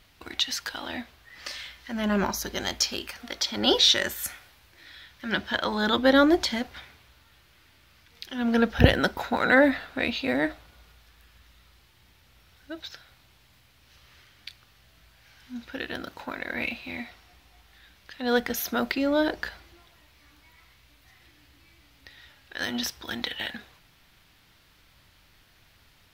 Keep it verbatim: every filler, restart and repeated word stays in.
Gorgeous color. And then I'm also going to take the Tenacious. I'm going to put a little bit on the tip. And I'm going to put it in the corner right here. Oops. And put it in the corner right here. Kind of like a smoky look. And then just blend it in.